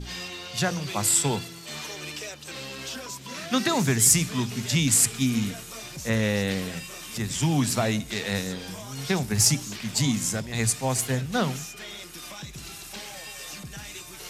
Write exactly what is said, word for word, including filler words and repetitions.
Já não passou? Não tem um versículo que diz que é, Jesus vai... É, não tem um versículo que diz? A minha resposta é não.